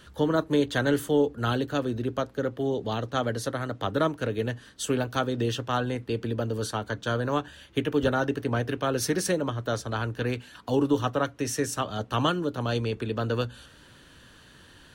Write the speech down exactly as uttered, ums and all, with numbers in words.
කොහොමනත් මේ Channel four නාලිකාව ඉදිරිපත් කරපු වාර්තා වැඩසටහන පදනම් කරගෙන ශ්‍රී ලංකාවේ දේශපාලනයේ තේ පිළිබඳව සාකච්ඡා වෙනවා. හිටපු ජනාධිපති මෛත්‍රීපාල සිරිසේන මහතා සඳහන් කරේ අවුරුදු හතරක් තිස්සේ තමන්ව තමයි මේ පිළිබඳව